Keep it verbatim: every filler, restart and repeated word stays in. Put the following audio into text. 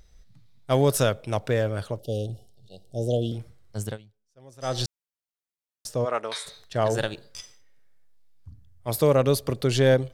A ovoce napijeme, chlapi. Na zdraví. Na zdraví. Jsem moc rád, že z toho radost. Čau. Na zdraví. Mám z toho radost, protože